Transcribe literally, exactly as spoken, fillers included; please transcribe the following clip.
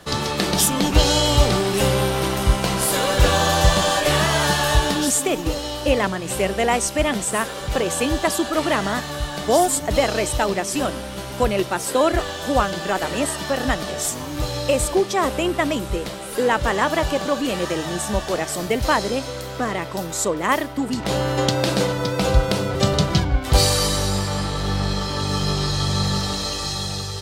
Su gloria, su gloria. Ministerio El Amanecer de la Esperanza presenta su programa Voz de Restauración con el pastor Juan Radamés Fernández. Escucha atentamente la palabra que proviene del mismo corazón del Padre para consolar tu vida.